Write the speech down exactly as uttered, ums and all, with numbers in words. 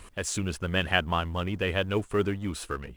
As soon as the men had my money, they had no further use for me.